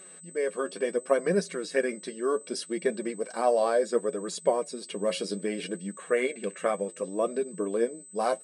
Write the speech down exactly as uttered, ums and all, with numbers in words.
You may have heard today the Prime Minister is heading to Europe this weekend to meet with allies over the responses to Russia's invasion of Ukraine. He'll travel to London, Berlin, Latvia,